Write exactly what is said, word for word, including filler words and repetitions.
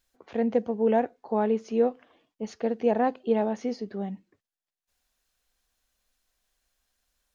Frente Popular koalizio ezkertiarrak irabazi zituen.